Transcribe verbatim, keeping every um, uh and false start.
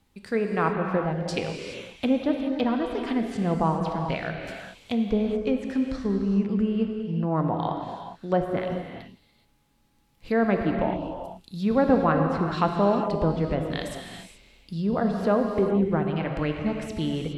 You create an offer for them too. And it just, it honestly kind of snowballs from there. And this is completely normal. Listen, here are my people. You are the ones who hustle to build your business. You are so busy running at a breakneck speed